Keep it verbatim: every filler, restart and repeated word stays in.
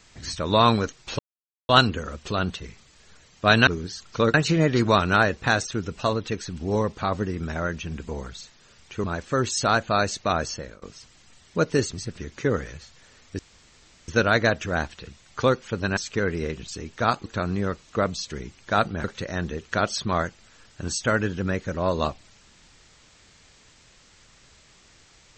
along with plunder aplenty. By nineteen eighty-one, I had passed through the politics of war, poverty, marriage, and divorce to my first sci-fi spy sales. What this means, if you're curious, is that I got drafted, clerked for the National Security Agency, got looked on New York Grub Street, got married to end it, got smart, and started to make it all up.